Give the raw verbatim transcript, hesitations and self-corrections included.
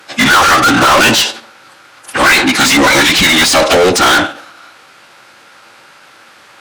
You now have the knowledge, right? Because you were educating yourself the whole time.